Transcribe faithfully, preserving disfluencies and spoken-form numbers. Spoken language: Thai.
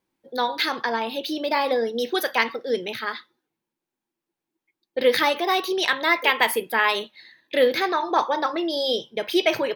น้องทำอะไรให้พี่ไม่ได้เลยมีผู้จัดการคนอื่นไหมคะหรือใครก็ได้ที่มีอำนาจการตัดสินใจหรือถ้าน้องบอกว่าน้องไม่มีเดี๋ยวพี่ไปคุยกับ